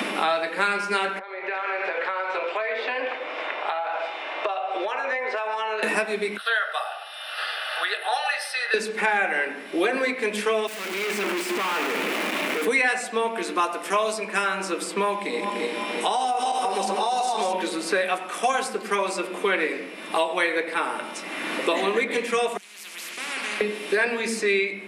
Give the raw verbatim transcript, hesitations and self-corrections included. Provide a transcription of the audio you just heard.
Uh, the Khan's not coming down into contemplation. Uh, but one of the things I wanted to have you be clear about, we only see this pattern when we control for ease of responding. If we ask smokers about the pros and cons of smoking, all, almost all smokers would say, of course the pros of quitting outweigh the cons. But when we control for ease of responding, then we see